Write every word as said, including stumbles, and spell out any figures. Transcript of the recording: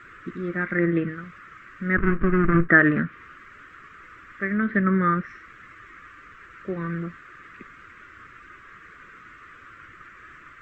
y era re lindo. Me arranqué de ir a Italia, pero no sé nomás cuándo.